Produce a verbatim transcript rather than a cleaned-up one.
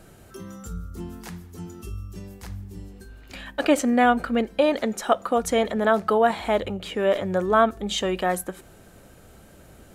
Okay, so now I'm coming in and top coating, and then I'll go ahead and cure it in the lamp and show you guys the